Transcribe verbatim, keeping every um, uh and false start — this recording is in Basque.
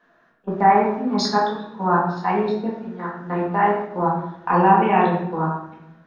Eta ezin eskatuzkoa, saihestezina, nahitaezkoa, halabeharrezkoa.